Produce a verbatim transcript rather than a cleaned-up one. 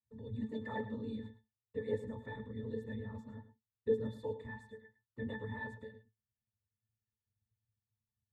Well, you think I believe? There is no Fabrial, is there, Yasna? There's no Soulcaster. There never has been.